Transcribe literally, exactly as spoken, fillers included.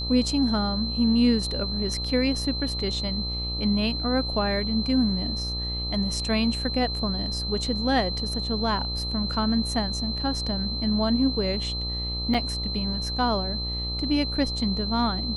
Reaching home, he mused over his curious superstition, innate or acquired in doing this, and the strange forgetfulness which had led to such a lapse from common sense and custom in one who wished, next to being a scholar, to be a Christian divine.